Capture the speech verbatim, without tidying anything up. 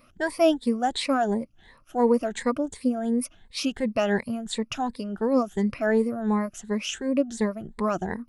No thank you, let Charlotte, for with her troubled feelings she could better answer talking girls than parry the remarks of her shrewd observant brother.